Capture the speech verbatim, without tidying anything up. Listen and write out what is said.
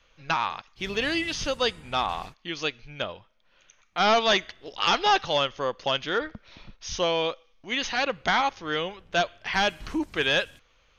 nah. He literally just said like, nah. He was like, no. And I'm like, well, I'm not calling for a plunger. So we just had a bathroom that had poop in it.